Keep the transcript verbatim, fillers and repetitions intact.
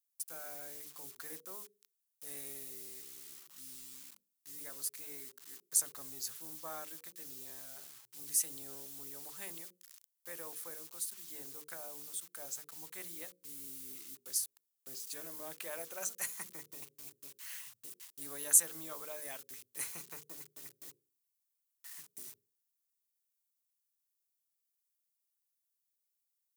Está en concreto, eh, y digamos que pues al comienzo fue un barrio que tenía un diseño muy homogéneo, pero fueron construyendo cada uno su casa como quería y, y pues, pues yo no me voy a quedar atrás y voy a hacer mi obra de arte.